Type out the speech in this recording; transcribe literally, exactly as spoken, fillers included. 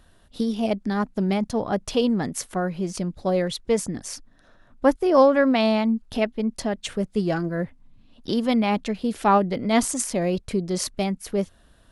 He had not the mental attainments for his employer's business. But the older man kept in touch with the younger, even after he found it necessary to dispense with